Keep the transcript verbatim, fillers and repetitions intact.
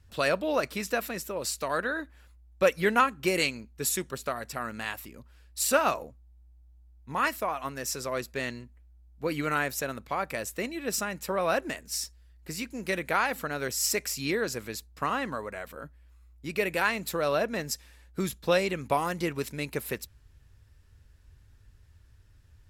playable. Like, he's definitely still a starter, but you're not getting the superstar Tyrann Mathieu. So my thought on this has always been what you and I have said on the podcast. They need to sign Terrell Edmunds, because you can get a guy for another six years of his prime or whatever. You get a guy in Terrell Edmunds who's played and bonded with Minkah Fitzpatrick.